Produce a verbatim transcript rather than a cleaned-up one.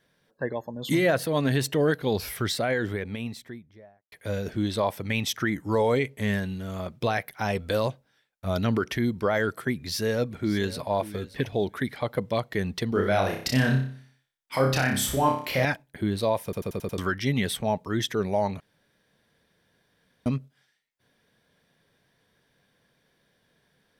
take off on this one? Yeah, so on the historical for sires, we have Main Street Jack, uh, who is off of Main Street Roy, and uh, Black Eye Bell. Uh, number two, Briar Creek Zeb, who Zeb, is off who of is Pithole Creek Huckabuck and Timber Valley ten. Hard Time Swamp Cat, who is off of, of, of Virginia Swamp Rooster and Long.